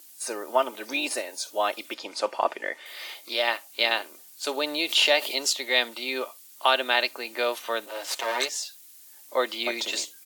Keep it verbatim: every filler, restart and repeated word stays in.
So one of the reasons why it became so popular. Yeah, yeah. So when you check Instagram, do you automatically go for the stories? Or do you just...